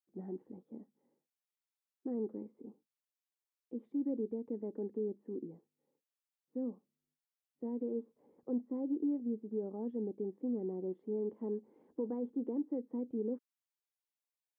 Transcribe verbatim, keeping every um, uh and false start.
eine Handfläche. Nein, Gracie. Ich schiebe die Decke weg und gehe zu ihr. So, sage ich und zeige ihr, wie sie die Orange mit dem Fingernagel schälen kann, wobei ich die ganze Zeit die Luft